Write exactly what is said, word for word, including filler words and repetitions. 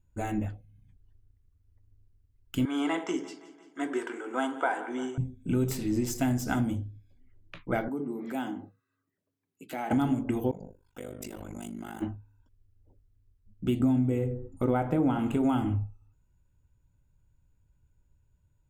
Uganda kimiyone tic me bito lulweny pa aywi Lord's Resistance Army wek gudug gang i kare ma muduko pe otyeko lweny man. Bigombe orwatte wang ki wang.